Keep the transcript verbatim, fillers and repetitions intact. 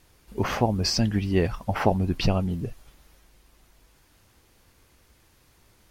Aux formes singulières en forme de pyramide.